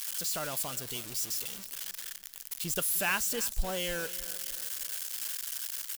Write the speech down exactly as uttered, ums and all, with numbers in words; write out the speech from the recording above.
to start Alphonso Davies this game. He's the fastest player